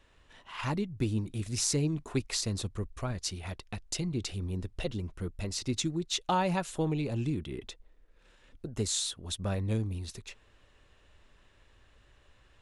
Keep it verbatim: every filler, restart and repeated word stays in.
Had it been if the same quick sense of propriety had attended him in the peddling propensity to which I have formerly alluded. But this was by no means the case.